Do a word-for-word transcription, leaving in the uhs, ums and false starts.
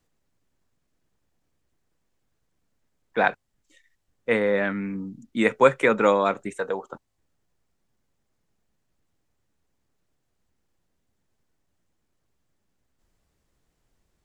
Claro. Eh, y después, ¿qué otro artista te gusta?